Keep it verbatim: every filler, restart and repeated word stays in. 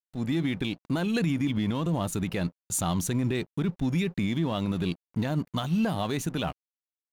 പുതിയ വീട്ടിൽ നല്ല രീതിയിൽ വിനോദം ആസ്വദിക്കാൻ സാംസങ്ങിന്റെ ഒരു പുതിയ ടി വി വാങ്ങുന്നതിൽ ഞാൻ നല്ല ആവേശത്തിലാണ്.